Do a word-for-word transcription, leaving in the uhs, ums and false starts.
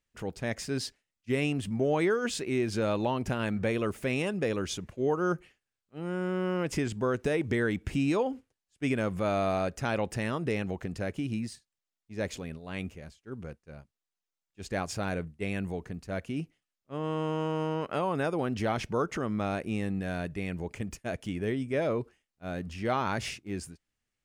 Central Texas. James Moyers is a longtime Baylor fan, Baylor supporter. Uh, it's his birthday. Barry Peel. Speaking of uh, Titletown, Danville, Kentucky, he's he's actually in Lancaster, but uh, just outside of Danville, Kentucky. Uh, oh, another one, Josh Bertram uh, in uh, Danville, Kentucky. There you go. Uh, Josh is the